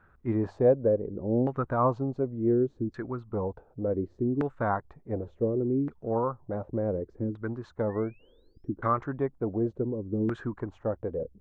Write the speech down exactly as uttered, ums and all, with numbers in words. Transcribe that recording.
It is said that in all the thousands of years since it was built, not a single fact in astronomy or mathematics has been discovered to contradict the wisdom of those who constructed it.